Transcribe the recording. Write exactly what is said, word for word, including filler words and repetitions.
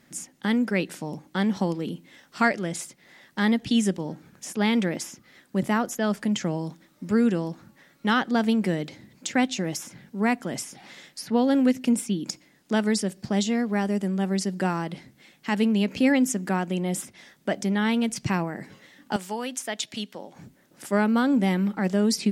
ungrateful, unholy, heartless, unappeasable, slanderous, without self-control, brutal, not loving good, treacherous, reckless, swollen with conceit, lovers of pleasure rather than lovers of God, having the appearance of godliness, but denying its power. Avoid such people, for among them are those who